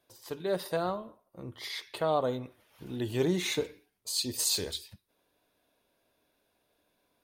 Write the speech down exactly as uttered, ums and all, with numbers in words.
Tlata n tcekkaṛin n legric si tessirt.